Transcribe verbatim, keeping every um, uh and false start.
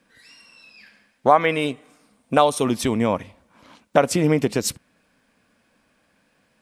Oamenii n-au soluții uneori, dar ține minte ce-ți spun.